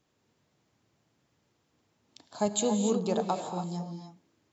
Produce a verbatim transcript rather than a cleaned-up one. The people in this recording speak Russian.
хочу бургер афоня